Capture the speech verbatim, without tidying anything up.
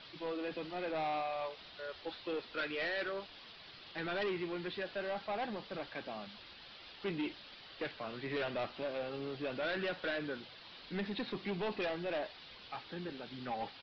tipo deve tornare da un posto straniero e magari tipo invece di stare a Palermo stare a Catania, quindi che fa? Non ti devi andare, non ti devi andare lì a prenderlo. Mi è successo più volte di andare a prenderla di notte,